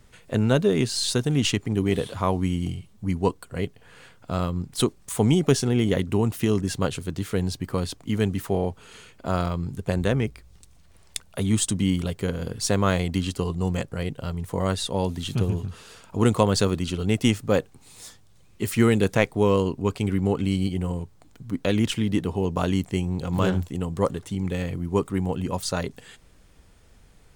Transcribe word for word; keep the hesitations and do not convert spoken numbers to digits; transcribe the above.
Another is certainly shaping the way that how we, we work, right? Um, so for me personally, I don't feel this much of a difference because even before um, the pandemic, I used to be like a semi-digital nomad, right? I mean, for us, all digital. I wouldn't call myself a digital native, but if you're in the tech world, working remotely, you know, I literally did the whole Bali thing a month, yeah. you know, brought the team there. We work remotely offsite.